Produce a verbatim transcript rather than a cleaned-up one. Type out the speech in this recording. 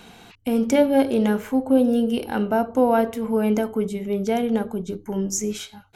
Entebbe ina fukwe nyingi ambapo watu huenda kujivinjari na kujipumzisha.